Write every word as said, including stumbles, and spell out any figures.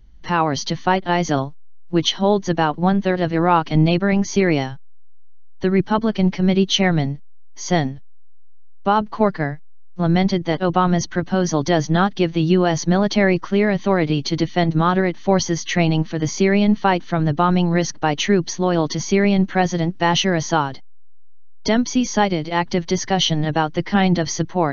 powers to fight I S I L, which holds about one-third of Iraq and neighboring Syria. The Republican Committee Chairman, Sen. Bob Corker, lamented that Obama's proposal does not give the U S military clear authority to defend moderate forces training for the Syrian fight from the bombing risk by troops loyal to Syrian President Bashar Assad. Dempsey cited active discussion about the kind of support